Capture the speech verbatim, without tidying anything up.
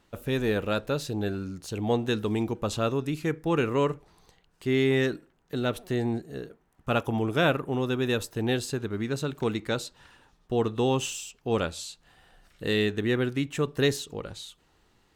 Fe de ratas, en el sermón del domingo pasado dije por error que el absten... eh, para comulgar uno debe de abstenerse de bebidas alcohólicas por dos horas. Eh, debía haber dicho tres horas.